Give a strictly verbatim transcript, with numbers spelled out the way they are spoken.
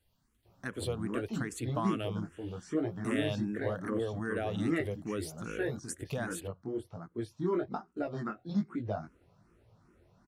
episode we did with Tracy Bonham, and where, where Weird Al Yankovic was the, was the guest.